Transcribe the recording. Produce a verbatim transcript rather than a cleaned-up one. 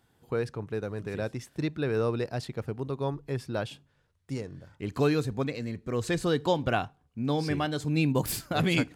Jueves completamente sí. gratis. doble u doble u doble u punto ashicafé punto com slash tienda. El código se pone en el proceso de compra. No sí. me mandas un inbox a mí. Exacto.